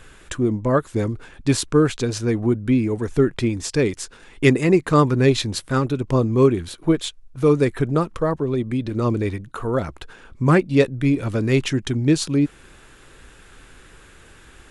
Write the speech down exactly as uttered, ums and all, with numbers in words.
to embark them, dispersed as they would be over thirteen states, in any combinations founded upon motives which, though they could not properly be denominated corrupt, might yet be of a nature to mislead